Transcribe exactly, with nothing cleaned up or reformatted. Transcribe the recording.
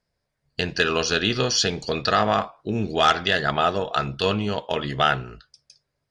Entre los heridos se encontraba un guardia llamado Antonio Oliván.